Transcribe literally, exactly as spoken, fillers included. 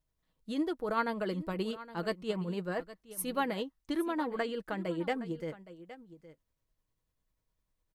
இந்து புராணங்களின்படி, அகத்திய முனிவர் சிவனை திருமண உடையில் கண்ட இடம் இது.